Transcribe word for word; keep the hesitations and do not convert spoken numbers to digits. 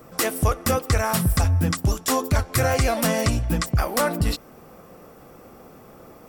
The photographer, them photo kakra ya me. I want this.